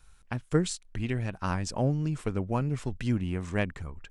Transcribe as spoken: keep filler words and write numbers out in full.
At first, Peter had eyes only for the wonderful beauty of Redcoat.